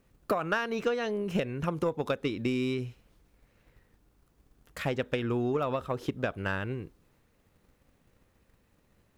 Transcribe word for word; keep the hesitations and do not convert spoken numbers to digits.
ก่อนหน้านี้ก็ยังเห็นทำตัวปกติดีใครจะไปรู้เราว่าเขาคิดแบบนั้น